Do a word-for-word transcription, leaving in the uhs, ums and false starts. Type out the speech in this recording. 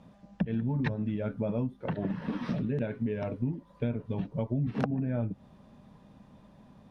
Helburu handiak badauzkagu, galderak behar du zer daukagun komunean.